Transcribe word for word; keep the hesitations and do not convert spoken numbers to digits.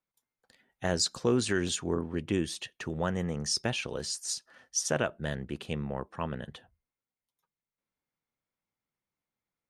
As closers were reduced to one-inning specialists, setup men became more prominent.